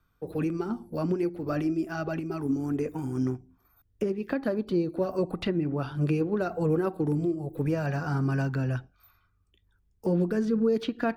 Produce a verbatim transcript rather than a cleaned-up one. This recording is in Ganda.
okulima wamu ne ku balimi abalima lumonde ono. Ebikata biteekwa okutemebwa ng'ebula olunaku lumu okubyala amalagala. Obugazi bw'ekikata